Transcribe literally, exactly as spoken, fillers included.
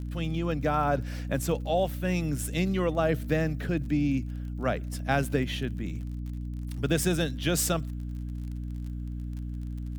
between you and God, and so all things in your life then could be right, as they should be. But this isn't just something